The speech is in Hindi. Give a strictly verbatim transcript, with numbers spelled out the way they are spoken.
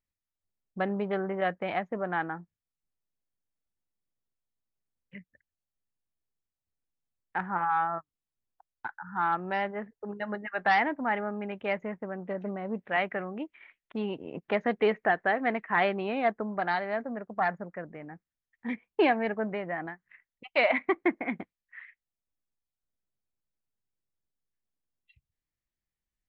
बन भी जल्दी जाते हैं, ऐसे बनाना। हाँ। हाँ, मैं जैसे तुमने मुझे बताया ना तुम्हारी मम्मी ने कि ऐसे ऐसे बनते हैं, तो मैं भी ट्राई करूंगी कि कैसा टेस्ट आता है। मैंने खाए नहीं है, या तुम बना लेना तो मेरे को पार्सल कर देना या मेरे को दे जाना, ठीक है।